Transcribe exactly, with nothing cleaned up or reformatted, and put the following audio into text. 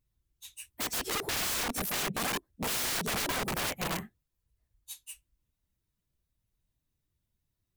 A cikin kowace sau biyu da rage lamba guda ɗaya.